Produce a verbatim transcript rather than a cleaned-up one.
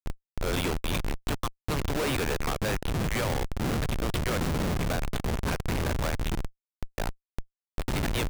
呃有一就更多一个人嘛，在需要你都需要一般他自己来关注呀，你也